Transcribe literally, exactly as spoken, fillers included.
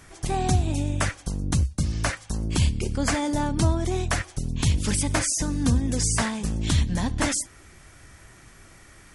Te, che cos'è l'amore? Forse adesso non lo sai, ma presto